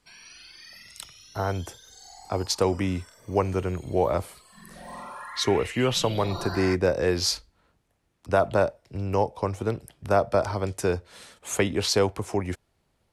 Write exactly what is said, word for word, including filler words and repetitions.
and I would still be wondering what if. So if you're someone today that is that bit not confident, that bit having to fight yourself before you